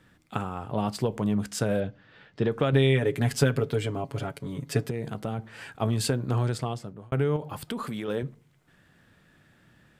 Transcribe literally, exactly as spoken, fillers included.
a Láclo po něm chce ty doklady, Rick nechce, protože má pořádní city a tak. A oni se nahoře s Láclem dohadujou a v tu chvíli